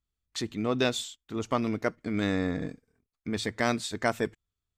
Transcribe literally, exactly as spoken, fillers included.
ξεκινώντας τέλος πάντων με, με, με σεκάνς σε κάθε